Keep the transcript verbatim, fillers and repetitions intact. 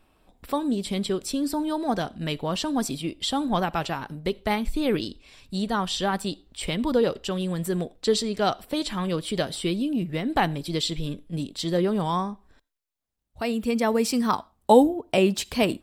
风靡全球轻松幽默的美国生活喜剧《生活大爆炸》 Big Bang Theory 一到十二季全部都有中英文字幕，这是一个非常有趣的学英语原版美剧的视频，你值得拥有哦。欢迎添加微信号 O H K